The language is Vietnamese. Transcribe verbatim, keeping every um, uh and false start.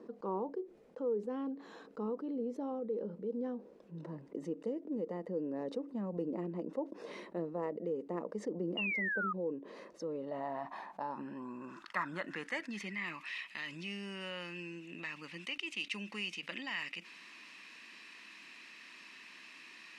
có cái thời gian, có cái lý do để ở bên nhau. Vâng, dịp Tết người ta thường chúc nhau bình an hạnh phúc, và để tạo cái sự bình an trong tâm hồn, rồi là um, cảm nhận về Tết như thế nào, uh, như bà vừa phân tích ý, thì chung quy thì vẫn là cái